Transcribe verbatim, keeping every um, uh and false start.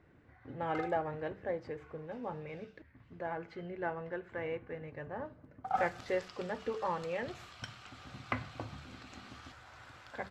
నాలుగు లవంగాలు ఫ్రై చేసుకుందాం వన్ మినిట్. దాల్చిన్ని లవంగాలు ఫ్రై అయిపోయినాయి కదా, కట్ చేసుకున్న టూ ఆనియన్స్,